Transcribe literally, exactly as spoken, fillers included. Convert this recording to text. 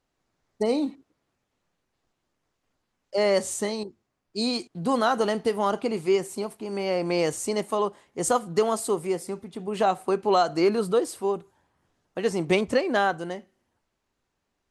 Tem, é, sem. E do nada, eu lembro que teve uma hora que ele veio assim, eu fiquei meio, meio assim, né? Ele falou, ele só deu uma assovio assim, o Pitbull já foi pro lado dele e os dois foram. Mas assim, bem treinado, né?